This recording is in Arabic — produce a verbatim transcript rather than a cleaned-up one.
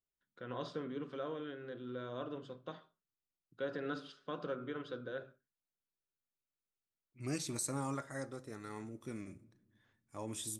كانوا اصلا بيقولوا في الاول ان الارض مسطحه، وكانت الناس فتره كبيره مصدقاها. ماشي، بس انا هقول لك حاجه دلوقتي، يعني هو ممكن، هو مش